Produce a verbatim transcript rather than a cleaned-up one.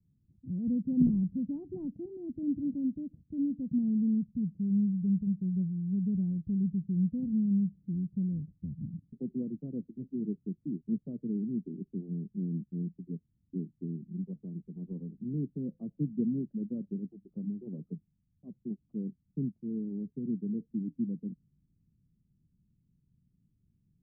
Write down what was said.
Rechemat acum pentru un context nu tocmai liniștit, nici din punctul de vedere al politicii interne, nici cele externe. Popularizarea subiectului respectiv în Statele Unite este un, un, un subiect de, de importanță majoră. Nu este atât de mult legat de Republica Moldova, cât faptul că sunt o serie de lecții utile pentru